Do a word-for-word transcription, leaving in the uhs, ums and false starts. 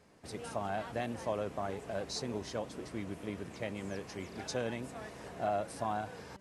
Fire, then followed by uh, single shots, which we would believe were the Kenyan military returning uh, fire.